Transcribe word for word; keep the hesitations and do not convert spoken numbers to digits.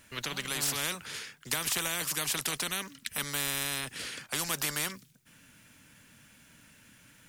בתוך דגלי ישראל, גם של אייקס, גם של טוטנהאם, הם היו מדהימים.